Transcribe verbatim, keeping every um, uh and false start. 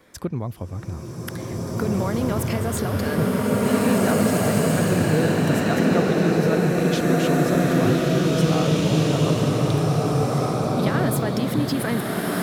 Guten Morgen, Frau Wagner. Good morning aus Kaiserslautern. Ja, das ist eigentlich das erste Kapitel dieser Impeachment schon seit wann? Ja, es war definitiv ein